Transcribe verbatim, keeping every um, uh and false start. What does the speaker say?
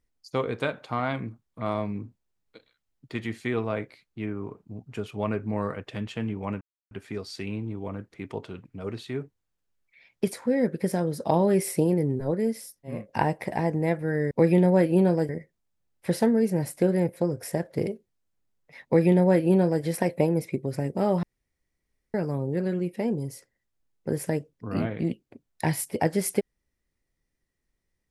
So at that time, um, did you feel like you w- just wanted more attention? You wanted to feel seen? You wanted people to notice you? It's weird because I was always seen and noticed. Mm. that I c- I never, or you know what, you know, like for some reason I still didn't feel accepted. Or you know what, you know, like just like famous people, it's like, oh, you're alone, you're literally famous. But it's like you, Right. you I st I just